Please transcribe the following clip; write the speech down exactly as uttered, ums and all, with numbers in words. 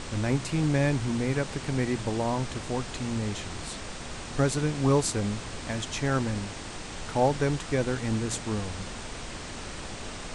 The nineteen men who made up the committee belonged to fourteen nations. President Wilson, as chairman, called them together in this room.